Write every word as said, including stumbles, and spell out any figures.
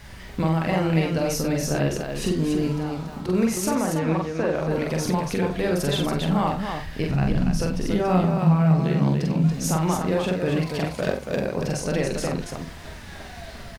Man har en middag som är så här, så här fin middag. Då missar man ju massor av olika smaker och upplevelser som man kan ha i världen. Så att jag har aldrig någonting samma. Jag köper nytt kaffe och testar det liksom.